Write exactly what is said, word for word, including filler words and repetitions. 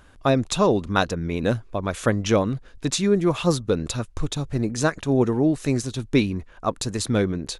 I am told, Madam Mina, by my friend John, that you and your husband have put up in exact order all things that have been, up to this moment.